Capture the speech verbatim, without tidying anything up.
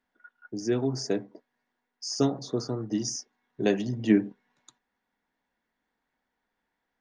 zéro sept, cent soixante-dix La Ville-Dieu